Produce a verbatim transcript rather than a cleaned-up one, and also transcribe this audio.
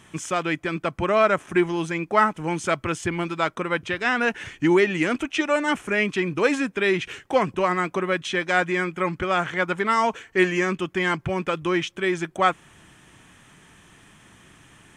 Lançado oitenta por hora, Frivolous em quarto, vão se aproximando da curva de chegada e o Elianto tirou na frente em dois e três, contorna a curva de chegada e entram pela reta final. Elianto tem a ponta dois, três e quatro.